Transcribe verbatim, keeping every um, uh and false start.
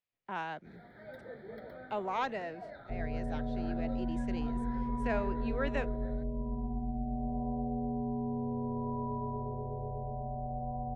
Um, a lot of areas, actually, you had eighty cities. So you were the